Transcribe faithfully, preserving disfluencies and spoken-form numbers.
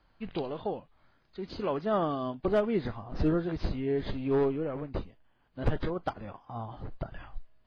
你躲了后，这个棋老将不在位置上，所以说这个棋是有有点问题。那他只有打掉啊，打掉。